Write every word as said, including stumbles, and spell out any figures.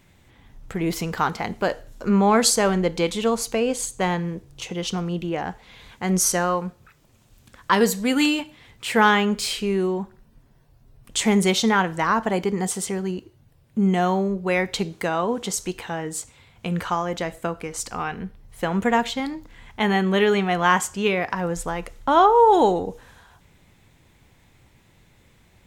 producing content, but more so in the digital space than traditional media. And so I was really trying to transition out of that, but I didn't necessarily know where to go, just because in college I focused on film production. And then literally my last year, I was like, oh,